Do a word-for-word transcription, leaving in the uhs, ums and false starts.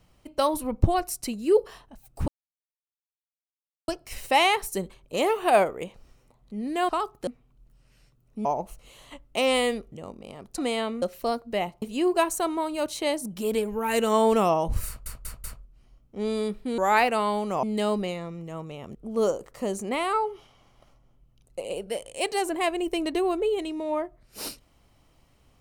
those reports to you quick, quick fast, and in a hurry. No, talk them off. And no, ma'am, ma'am, the fuck back. If you got something on your chest, get it right on off. Mm-hmm. Right on off. No, ma'am, no, ma'am. Look, because now it, it doesn't have anything to do with me anymore.